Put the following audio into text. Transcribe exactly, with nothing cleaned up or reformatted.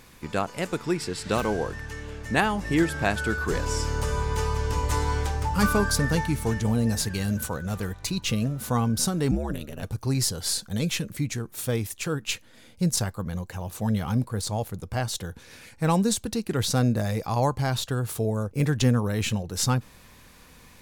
epiclesis dot org. Now, here's Pastor Chris. Hi, folks, and thank you for joining us again for another teaching from Sunday morning at Epiclesis, an ancient future faith church in Sacramento, California. I'm Chris Alford, the pastor, and on this particular Sunday, our pastor for intergenerational discipleship